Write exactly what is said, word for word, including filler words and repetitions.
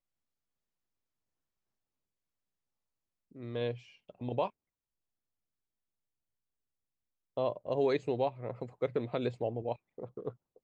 ماشي، اما بحر. اه، هو اسمه بحر. فكرت المحل اسمه اما بحر.